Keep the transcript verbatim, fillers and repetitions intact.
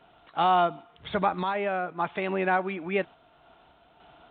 Uh, so my my, uh, my family and I, we we had